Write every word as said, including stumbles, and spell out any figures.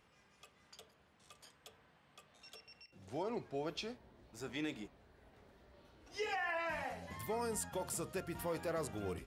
Двойно повече за винаги. Yeah! Двоен скок за теб и твоите разговори.